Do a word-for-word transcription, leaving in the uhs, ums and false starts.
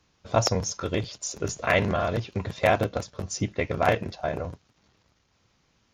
Verfassungsgerichts ist einmalig und gefährdet das Prinzip der Gewaltenteilung.